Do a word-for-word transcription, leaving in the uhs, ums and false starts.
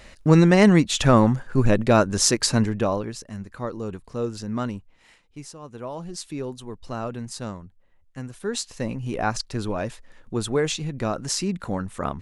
When the man reached home, who had got the six hundred dollars and the cartload of clothes and money, he saw that all his fields were plowed and sown, and the first thing he asked his wife was where she had got the seed corn from.